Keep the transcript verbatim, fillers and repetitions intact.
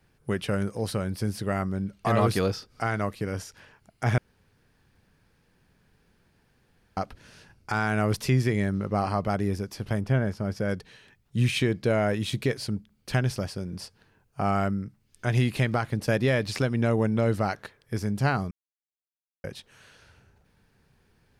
which own, also owns Instagram and, and was, Oculus. And Oculus. And I was teasing him about how bad he is at playing tennis. And I said, you should uh, you should get some tennis lessons. Um, and he came back and said, yeah, just let me know when Novak is in town.